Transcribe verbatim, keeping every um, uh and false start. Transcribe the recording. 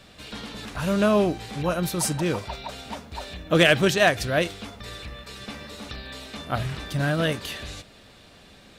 I don't know what I'm supposed to do. Okay, I push X, right? Alright, can I like...